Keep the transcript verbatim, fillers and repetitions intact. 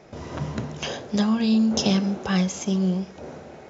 No rain came by singing.